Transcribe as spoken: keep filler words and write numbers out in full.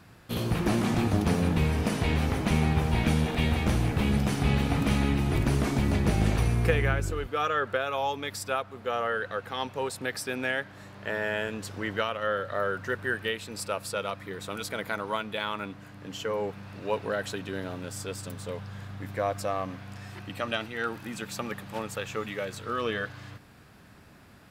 Okay guys, so we've got our bed all mixed up, we've got our, our compost mixed in there, and we've got our, our drip irrigation stuff set up here. So I'm just going to kind of run down and, and show what we're actually doing on this system. So we've got, um, you come down here, these are some of the components I showed you guys earlier.